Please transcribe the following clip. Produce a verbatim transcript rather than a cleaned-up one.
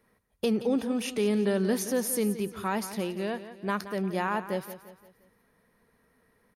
In untenstehender Liste sind die Preisträger nach dem Jahr der